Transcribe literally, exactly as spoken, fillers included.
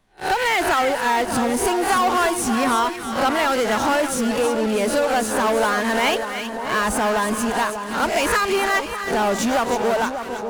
咁咧就誒從聖週開始嗬，咁咧我哋就開始紀念耶穌嘅受難係咪？啊受難節啦，咁第三天咧就主日復活啦。